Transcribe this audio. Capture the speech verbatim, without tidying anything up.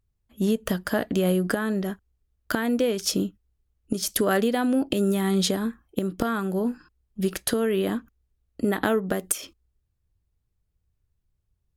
y'eitaka rya Uganda kandi eki nikitwariramu enyanja empango Victoria na Albert.